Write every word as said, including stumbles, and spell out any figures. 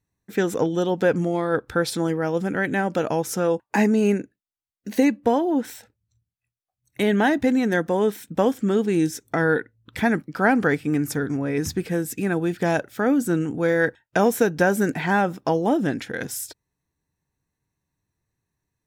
feels a little bit more personally relevant right now, but also, I mean, they both, in my opinion, they're both, both movies are kind of groundbreaking in certain ways because, you know, we've got Frozen where Elsa doesn't have a love interest.